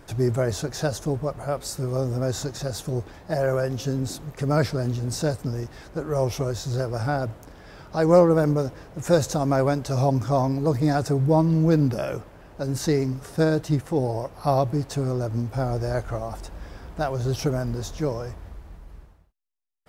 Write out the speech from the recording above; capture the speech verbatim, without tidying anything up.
to be very successful, but perhaps one of the most successful aero engines, commercial engines certainly, that Rolls-Royce has ever had. I well remember the first time I went to Hong Kong, looking out of one window and seeing thirty-four R B two eleven powered aircraft. That was a tremendous joy.